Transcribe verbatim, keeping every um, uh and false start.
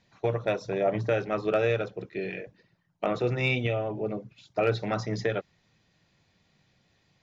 forjas eh, amistades más duraderas porque cuando sos niño, bueno, pues, tal vez son más sinceras.